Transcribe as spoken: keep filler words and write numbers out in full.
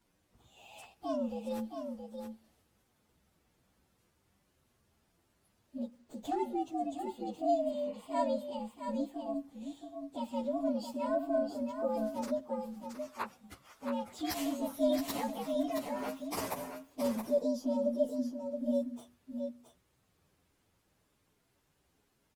Mit